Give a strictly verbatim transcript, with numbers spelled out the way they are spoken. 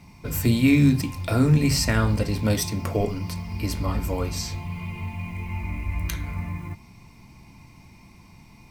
But for you, the only sound that is most important is my voice.